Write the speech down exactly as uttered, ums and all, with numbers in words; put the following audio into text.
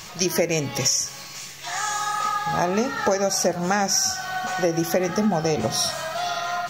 diferentes, ¿vale? Puedo hacer más de diferentes modelos.